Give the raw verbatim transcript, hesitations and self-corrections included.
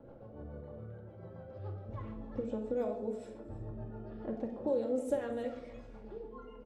Dużo wrogów. Atakują zamek.